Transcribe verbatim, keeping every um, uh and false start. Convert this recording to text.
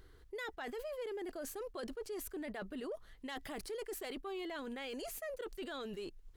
నా పదవీ విరమణ కోసం పొదుపు చేసుకున్న డబ్బులు నా ఖర్చులకు సరిపోయేలా ఉన్నాయని సంతృప్తిగా ఉంది.